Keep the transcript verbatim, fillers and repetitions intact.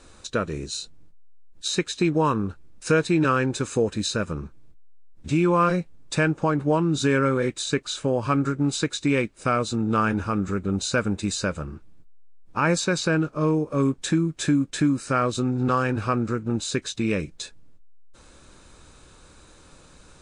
Studies. sixty-one, thirty-nine to forty-seven. D U I, ten point one zero eight six four six eight nine seven seven. I S S N zero zero two two two nine six eight.